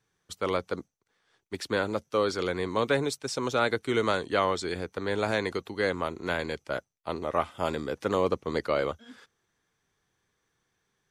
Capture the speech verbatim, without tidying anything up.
että miksi me annat toiselle, niin mä oon tehnyt sitten semmoisen aika kylmän jaon siihen, että me en lähde niinku tukemaan näin, että anna rahaa, niin että no otapa me kaiva.